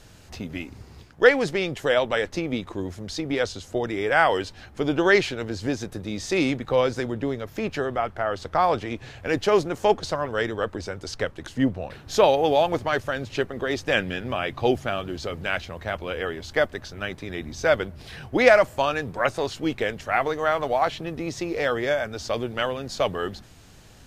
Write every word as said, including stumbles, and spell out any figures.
T V. Ray was being trailed by a T V crew from CBS's forty-eight hours for the duration of his visit to D C because they were doing a feature about parapsychology and had chosen to focus on Ray to represent the skeptic's viewpoint. So, along with my friends Chip and Grace Denman, my co-founders of National Capital Area Skeptics in nineteen eighty-seven, we had a fun and breathless weekend traveling around the Washington, D C area and the southern Maryland suburbs,